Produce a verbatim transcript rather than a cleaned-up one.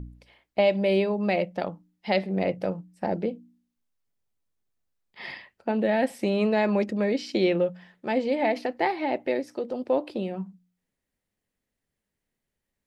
É meio metal, heavy metal, sabe? Quando é assim, não é muito meu estilo. Mas de resto, até rap eu escuto um pouquinho.